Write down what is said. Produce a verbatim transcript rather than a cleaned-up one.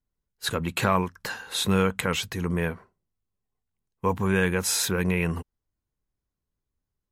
Ska bli kallt, snö kanske till och med. Var på väg att svänga in.